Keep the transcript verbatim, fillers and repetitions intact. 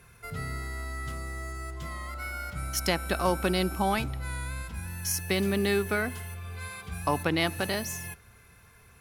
Step to open in point, spin maneuver, open impetus,